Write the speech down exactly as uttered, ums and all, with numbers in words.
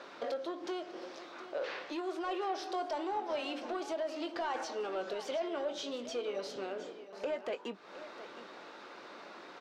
Это тут ты и узнаешь что-то новое, и в позе развлекательного. То есть реально очень интересно. Это и